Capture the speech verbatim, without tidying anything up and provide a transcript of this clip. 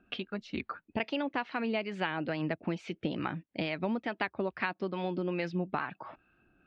aqui contigo. Para quem não está familiarizado ainda com esse tema, é, vamos tentar colocar todo mundo no mesmo barco.